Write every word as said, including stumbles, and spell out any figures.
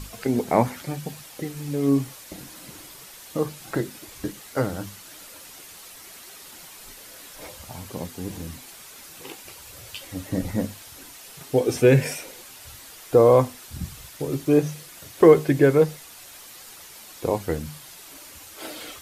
Tunggu outfitnya seperti dulu. Oke. Ah. I've got a good one. What's this? Dar. What is this? Put it together. Dolphin.